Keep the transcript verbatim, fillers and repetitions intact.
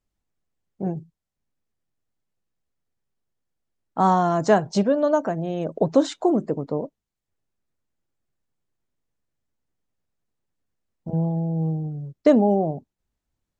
うん。ああ、じゃあ自分の中に落とし込むってこと？うーん。でも、